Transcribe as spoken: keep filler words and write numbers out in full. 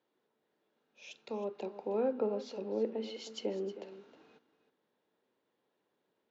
что такое голосовой ассистент